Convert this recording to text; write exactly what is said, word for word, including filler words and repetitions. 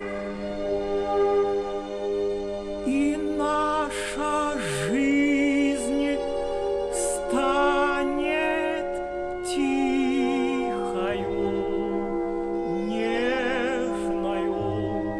И наша жизнь станет тихою, нежною,